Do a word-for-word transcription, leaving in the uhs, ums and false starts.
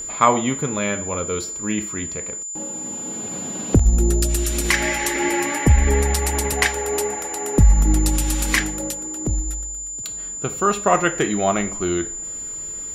how you can land one of those three free tickets. The first project that you want to include